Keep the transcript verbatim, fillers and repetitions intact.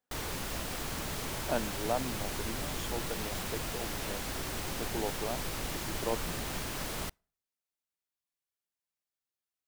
En làmina prima sol tenir aspecte homogeni, de color clar, isòtrop.